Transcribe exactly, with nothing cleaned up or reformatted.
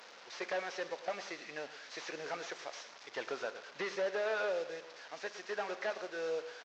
C'est quand même assez important, mais c'est sur une grande surface. Et quelques aides. Des aides, euh, en fait c'était dans le cadre de,